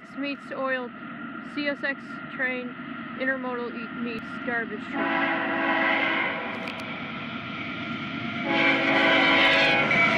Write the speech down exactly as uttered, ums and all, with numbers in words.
Meets oil, C S X train, intermodal meets garbage train.